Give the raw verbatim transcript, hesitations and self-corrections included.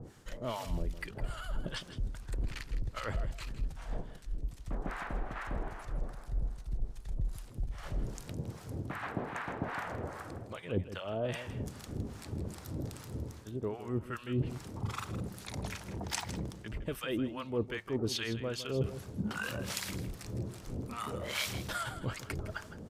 Oh my god. Alright. Am I gonna die? Is it over for me? Maybe if I eat one more pickle to save myself? Oh my god.